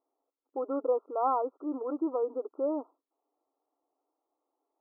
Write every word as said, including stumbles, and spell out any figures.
புது ட்ரெஸ்ல ஐஸ்கிரீம் உருகி வழிஞ்சிடுச்சு.